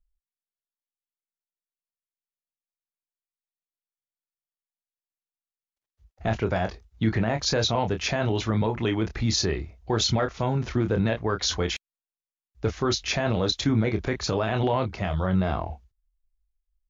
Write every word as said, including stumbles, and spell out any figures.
After that, you can access all the channels remotely with P C or smartphone through the network switch. The first channel is two megapixel analog camera now.